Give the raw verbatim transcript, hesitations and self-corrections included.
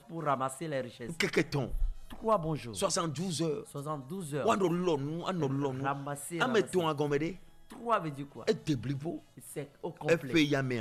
pour ramasser les richesses. Trois bons jours. soixante-douze heures. soixante-douze heures. Ramasser. Trois veut dire quoi? C'est au complet.